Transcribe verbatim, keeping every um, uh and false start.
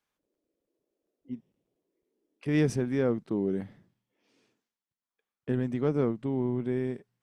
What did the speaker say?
¿Y qué día es el día de octubre? El veinticuatro de octubre